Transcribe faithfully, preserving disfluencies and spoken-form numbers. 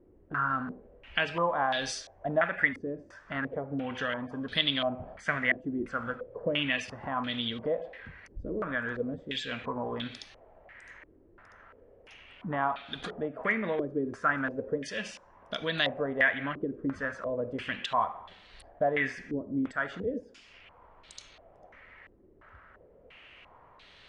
um, as well as another princess and a couple more drones, and depending on some of the attributes of the queen as to how many you'll get. So what I'm going to do is I'm just going to put them all in. Now, the, the queen will always be the same as the princess, but when they breed out, you might get a princess of a different type. That is what mutation is.